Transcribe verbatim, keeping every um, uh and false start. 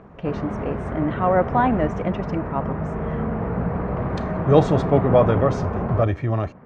education space and how we're applying those to interesting problems. We also spoke about diversity, but if you want to